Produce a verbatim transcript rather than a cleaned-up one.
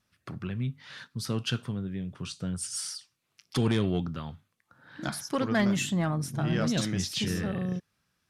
проблеми, но сега очакваме да видим какво ще стане с втория локдаун. А, според, според мен нищо няма да стане. И аз не мисля, че